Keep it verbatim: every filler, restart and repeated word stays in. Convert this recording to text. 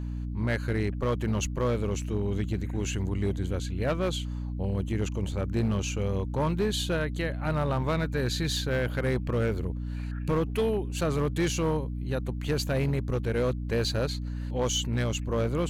μέχρι πρότινος πρόεδρος του Διοικητικού Συμβουλίου της Βασιλιάδας, ο κύριος Κωνσταντίνος Κόντης, και αναλαμβάνετε εσείς χρέη Προέδρου. Προτού σας ρωτήσω για το ποιες θα είναι οι προτεραιότητές σας ως νέος Πρόεδρος,